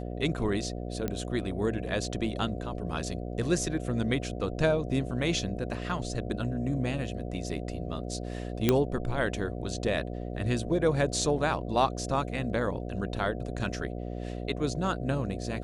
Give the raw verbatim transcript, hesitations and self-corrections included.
Inquiries, so discreetly worded as to be uncompromising, elicited from the maitre d'hotel the information that the house had been under new management these eighteen months. The old proprietor was dead, and his widow had sold out lock, stock, and barrel and retired to the country. It was not known exactly